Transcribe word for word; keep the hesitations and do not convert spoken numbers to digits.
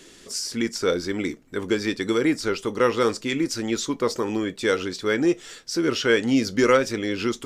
с лица земли. В газете говорится, что гражданские лица несут основную тяжесть войны, совершая неизбирательные жестокие